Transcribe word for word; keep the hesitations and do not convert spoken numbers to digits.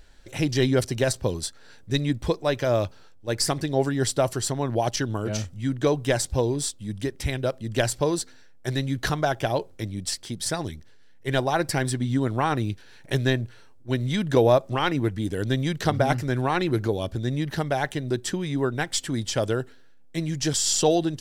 Hey, Jay, you have to guest pose. Then you'd put like a like something over your stuff for someone watch your merch. Yeah. You'd go guest pose. You'd get tanned up. You'd guest pose. And then you'd come back out and you'd keep selling. And a lot of times it'd be you and Ronnie. And then when you'd go up, Ronnie would be there. And then you'd come mm-hmm. back and then Ronnie would go up. And then you'd come back and the two of you are next to each other. And you just sold into